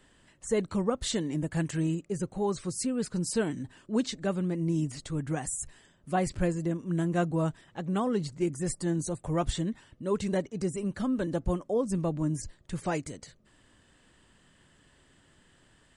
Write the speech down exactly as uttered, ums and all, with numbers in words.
said corruption in the country is a cause for serious concern, which government needs to address. Vice President Mnangagwa acknowledged the existence of corruption, noting that it is incumbent upon all Zimbabweans to fight it.